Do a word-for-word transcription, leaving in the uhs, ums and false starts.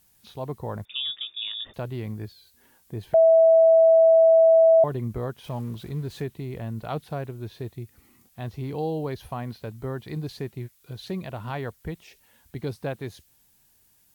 Slobberkorn studying this this recording bird songs in the city and outside of the city, and he always finds that birds in the city uh, sing at a higher pitch because that is